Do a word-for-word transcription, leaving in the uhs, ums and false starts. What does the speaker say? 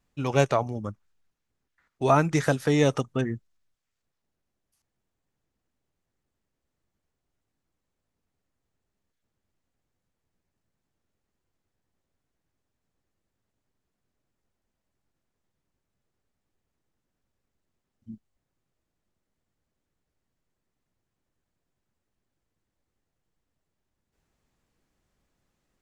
اللغات عموما، وعندي خلفية طبية.